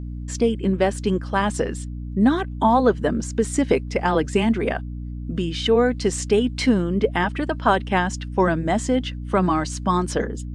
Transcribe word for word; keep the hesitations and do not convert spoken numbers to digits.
state investing classes, not all of them specific to Alexandria. Be sure to stay tuned after the podcast for a message from our sponsors.